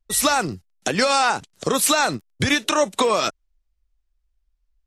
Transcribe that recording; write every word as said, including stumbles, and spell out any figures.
Руслан! Алло! Руслан! Бери трубку!